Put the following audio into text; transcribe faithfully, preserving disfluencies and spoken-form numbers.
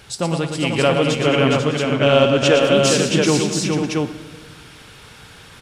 Estamos aqui gravando o programa no dia vinte e sete de outubro.